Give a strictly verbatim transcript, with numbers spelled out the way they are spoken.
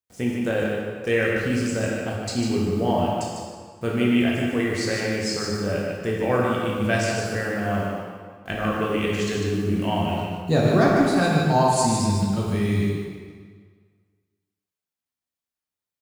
I think that they are pieces that a team would want, but maybe I think what you're saying is sort of that they've already invested a fair amount and aren't really interested in moving on. Yeah, the Raptors had an off-season of a